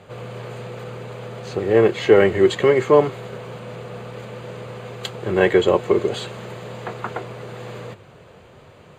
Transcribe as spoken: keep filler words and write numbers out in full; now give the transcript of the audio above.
So again, it's showing who it's coming from, and there goes our progress.